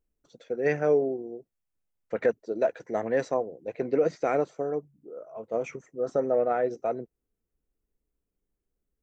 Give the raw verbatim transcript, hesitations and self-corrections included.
تتفاداها و... فكانت لا كانت العملية صعبة. لكن دلوقتي تعالى اتفرج، او تعالى شوف مثلا لو انا عايز اتعلم